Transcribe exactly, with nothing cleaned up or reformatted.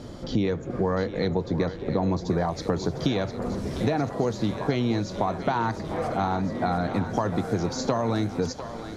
Kiev were able to get almost to the outskirts of Kiev. Then, of course, the Ukrainians fought back, um, uh, in part because of Starlink, this